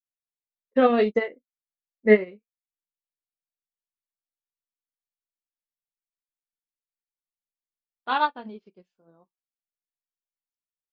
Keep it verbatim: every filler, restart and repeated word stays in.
저 이제 네. 따라다니시겠어요?